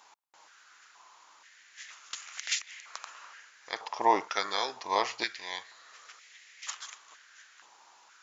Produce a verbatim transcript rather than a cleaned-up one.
открой канал дважды два